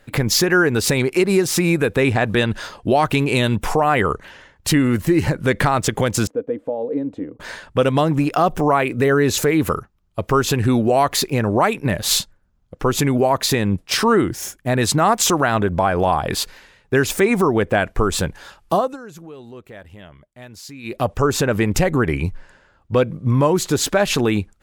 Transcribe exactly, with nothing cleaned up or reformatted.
consider in the same idiocy that they had been walking in prior to the, the consequences that they fall into. But among the upright, there is favor. A person who walks in rightness, a person who walks in truth and is not surrounded by lies. There's favor with that person. Others will look at him and see a person of integrity, but most especially